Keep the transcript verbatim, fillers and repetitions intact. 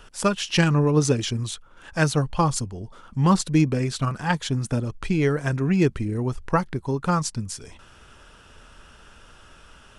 Such generalizations as are possible must be based on actions that appear and reappear with practical constancy.